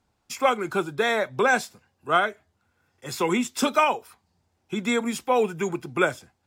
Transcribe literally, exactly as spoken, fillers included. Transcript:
struggling because the dad blessed him, right? And so he took off. He did what he's supposed to do with the blessing.